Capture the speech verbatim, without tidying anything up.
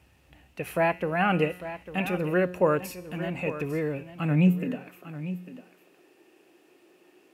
diffract around it, enter the rear ports, and then hit the rear underneath the dive. Underneath the dive.